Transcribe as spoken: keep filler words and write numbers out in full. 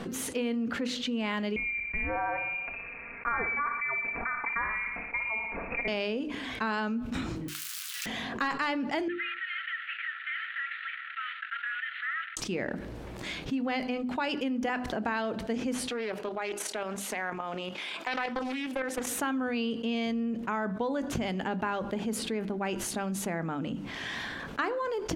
in Christianity. Um, I, I'm and here. He went in quite in depth about the history of the White Stone Ceremony, and I believe there's a summary in our bulletin about the history of the White Stone Ceremony. I wanted to